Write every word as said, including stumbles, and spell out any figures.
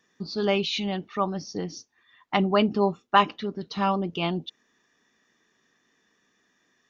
consolation and promises, and went off back to the town again.